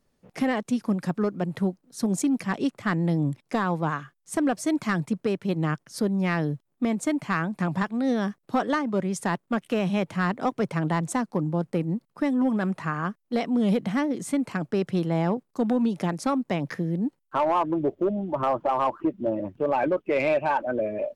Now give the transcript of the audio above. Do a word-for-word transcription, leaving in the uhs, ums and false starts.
ขณะที่คนขับรถบรรทุกส่งสินค้าอีกท่านหนึ่งกล่าวว่าสำหรับเส้นทางที่เปเพนักส่วนใหญ่แม่นเส้นทางทางภาคเหนือเพราะหลายบริษัทมาแก่แห่ทาดออกไปทางด้านสากลบ่เต็นแขวงล่วงน้ำถาและเมื่อเฮ็ดให้เส้นทางเปเพแล้วก็บ่มีการซ่อมแปลงคืนเฮาว่ามันบ่คุ้มเฮาเซาเฮาคิดแน่ส่วนหลายรถแก่แห่ทาดนั่นแหละ